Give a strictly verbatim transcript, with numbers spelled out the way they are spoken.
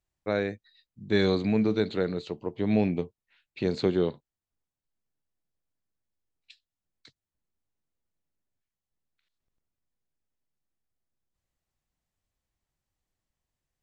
de, de dos mundos dentro de nuestro propio mundo, pienso yo.